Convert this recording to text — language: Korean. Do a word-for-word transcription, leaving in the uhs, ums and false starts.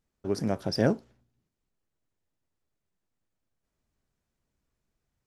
생각하세요?